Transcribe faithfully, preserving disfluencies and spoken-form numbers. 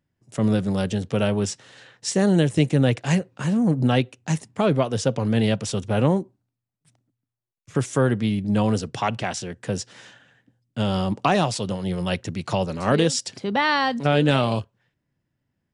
from Living Legends, but I was standing there thinking like, I, I don't like, I probably brought this up on many episodes, but I don't prefer to be known as a podcaster because um, I also don't even like to be called an artist. Too, too bad. I know.